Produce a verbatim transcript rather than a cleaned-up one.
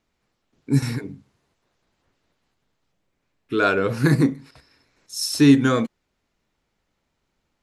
Claro. Sí, no.